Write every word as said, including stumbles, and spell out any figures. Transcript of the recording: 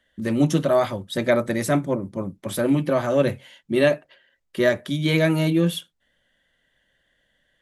de mucho trabajo, se caracterizan por, por, por ser muy trabajadores. Mira que aquí llegan ellos